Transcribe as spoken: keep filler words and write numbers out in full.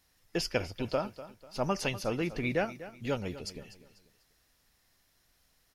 Ezker hartuta, Zamaltzain zaldeitegira joan gaitezke.